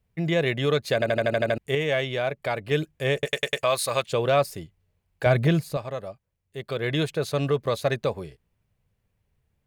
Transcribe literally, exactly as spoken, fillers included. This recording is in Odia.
India ରେଡିଓର channel A I R Kargil ଏ ନଅ ଶହ ଚଉରାଅଶି କାରଗିଲ ସହରର ଏକ ରେଡିଓ ଷ୍ଟେସନରୁ ପ୍ରସାରିତ ହୁଏ ।